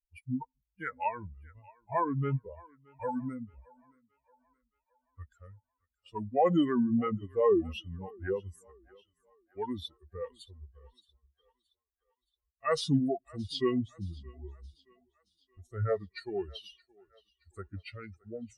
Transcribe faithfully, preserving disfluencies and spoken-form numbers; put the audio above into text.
Yeah, I remember. I remember. I remember. Okay. So why did I remember those and not the other things? What is it about some of those? Ask them what concerns them in the world. If they had a choice, if they could change one